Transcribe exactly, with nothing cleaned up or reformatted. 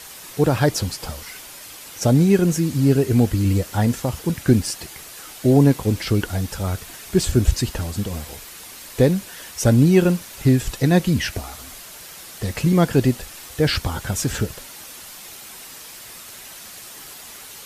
oder Heizungstausch. Sanieren Sie Ihre Immobilie einfach und günstig, ohne Grundschuldeintrag bis fünfzigtausend Euro. Denn Sanieren hilft Energiesparen. Der Klimakredit der Sparkasse Fürth.